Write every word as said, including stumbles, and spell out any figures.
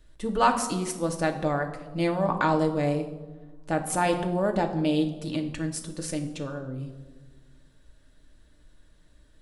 Two blocks east was that dark, narrow alleyway, that side door that made the entrance to the sanctuary.